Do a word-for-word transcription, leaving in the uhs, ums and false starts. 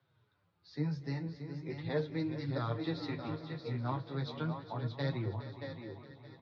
Since then, it has been the largest city in northwestern Ontario.